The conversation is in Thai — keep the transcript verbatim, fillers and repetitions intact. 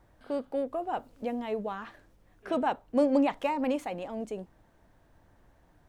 คือกูก็แบบยังไงวะคือแบบมึงมึงอยากแก้ไหมนิสัยนี้เอาจริง